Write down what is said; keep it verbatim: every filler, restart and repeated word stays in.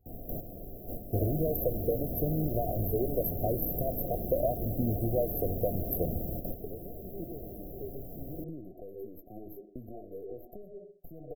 Rudolf von Bennigsen war ein Sohn des Reichstagsabgeordneten Rudolf von Bennigsen.